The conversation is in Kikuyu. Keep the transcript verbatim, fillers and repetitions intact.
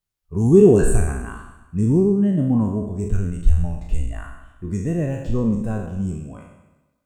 Rũĩ rwa Sagana nĩruo rũnene mũno gũkũ gĩtarũ-inĩ kĩa Mount Kenya, rũgĩtherera kilomita ngiri ĩmwe.